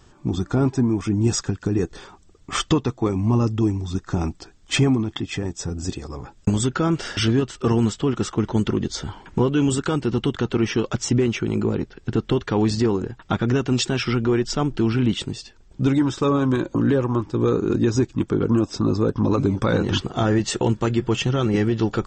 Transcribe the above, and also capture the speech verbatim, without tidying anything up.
музыкантами уже несколько лет. Что такое молодой музыкант? Чем он отличается от зрелого? Музыкант живет ровно столько, сколько он трудится. Молодой музыкант – это тот, который еще от себя ничего не говорит. Это тот, кого сделали. А когда ты начинаешь уже говорить сам, ты уже личность. Другими словами, Лермонтова язык не повернется назвать молодым Нет, поэтом. Конечно, а ведь он погиб очень рано. Я видел, как